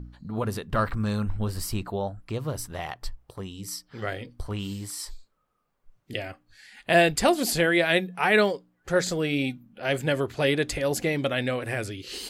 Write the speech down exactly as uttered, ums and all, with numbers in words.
what is it? Dark Moon was a sequel. Give us that, please. Right. Please. Yeah. And Tales of Vesperia, I I don't personally, I've never played a Tales game, but I know it has a